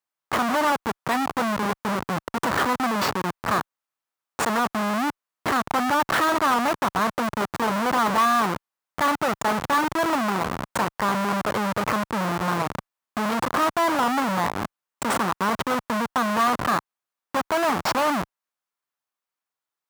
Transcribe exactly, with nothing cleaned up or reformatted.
ทำให้เราปิดกั้นคนดีคนอื่นที่จะเข้ามาในชีวิตค่ะสำหรับนี้หากคนรอบข้างเราไม่สามารถเป็นตัวเทียมให้เราได้การเปิดใจสร้างเรื่องใหม่ๆจากการนำตัวเองไปทำสิ่งใหม่ๆอยู่ในสภาพแวดล้อมใหม่ๆจะสามารถช่วยคุณผู้ฟังได้ค่ะยกตัวอย่างเช่น